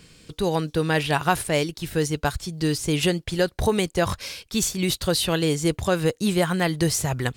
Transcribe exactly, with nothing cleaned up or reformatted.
Tout rend hommage à Raphaël qui faisait partie de ces jeunes pilotes prometteurs qui s'illustrent sur les épreuves hivernales de sable.